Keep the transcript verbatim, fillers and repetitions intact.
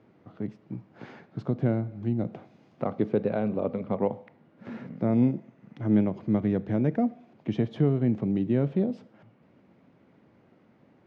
Nachrichten. Grüß Gott, Herr Wingert. Danke für die Einladung, hallo. Dann haben wir noch Maria Pernecker, Geschäftsführerin von Media Affairs.